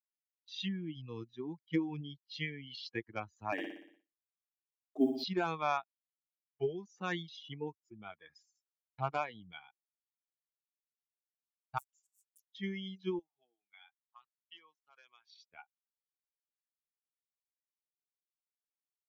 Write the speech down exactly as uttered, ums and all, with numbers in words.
周囲の状況に注意してください。こちらは防災下妻です。ただいま、注意情報が発表されました。